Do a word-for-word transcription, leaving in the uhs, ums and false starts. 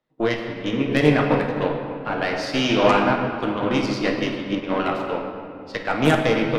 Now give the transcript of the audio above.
που έχει γίνει δεν είναι αποδεκτό. Αλλά εσύ, Ιωάννα, γνωρίζεις γιατί έχει γίνει όλο αυτό. Σε καμία περίπτωση